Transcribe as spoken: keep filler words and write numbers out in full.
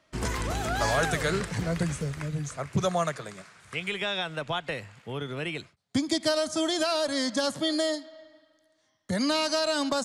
வாழ்த்துக்கள். நன்றி சார். நன்றி. அற்புதமான கலைஞர். எங்களுக்காக அந்த பாட்டு ஒரு வரிகள். Pink colour churidar jasmine Pennagaram